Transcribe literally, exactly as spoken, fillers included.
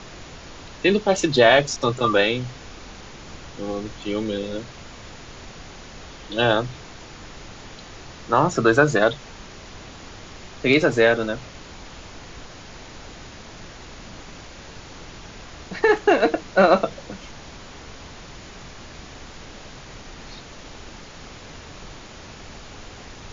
Tem do Percy Jackson também. No filme, né? É. Nossa, dois a zero. três a zero, né?